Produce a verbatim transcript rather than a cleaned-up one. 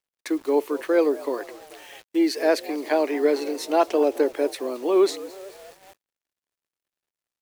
to Gopher Trailer Court. He's asking county residents not to let their pets run loose